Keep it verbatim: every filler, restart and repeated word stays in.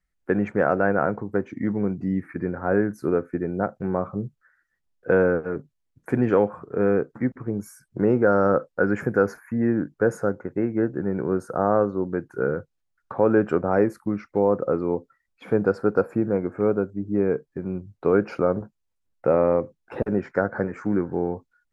wenn ich mir alleine angucke, welche Übungen die für den Hals oder für den Nacken machen, äh, finde ich auch äh, übrigens mega, also ich finde das viel besser geregelt in den U S A, so mit äh, College- und Highschool-Sport. Also ich finde, das wird da viel mehr gefördert wie hier in Deutschland. Da kenne ich gar keine Schule, wo